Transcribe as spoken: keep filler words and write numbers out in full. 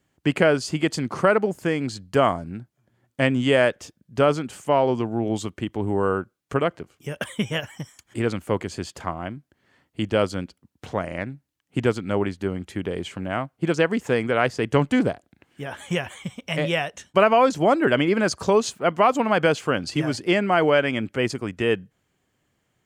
because he gets incredible things done and yet doesn't follow the rules of people who are productive. Yeah, yeah. He doesn't focus his time. He doesn't plan. He doesn't know what he's doing two days from now. He does everything that I say, don't do that. Yeah, yeah, and, and yet. But I've always wondered. I mean, even as close, Brod's one of my best friends. He yeah. was in my wedding and basically did